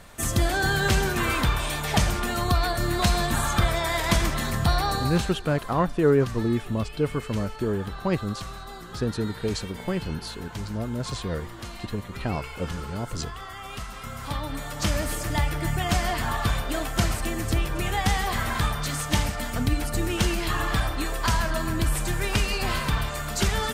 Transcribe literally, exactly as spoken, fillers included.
In this respect, our theory of belief must differ from our theory of acquaintance, since in the case of acquaintance, it is not necessary to take account of the opposite.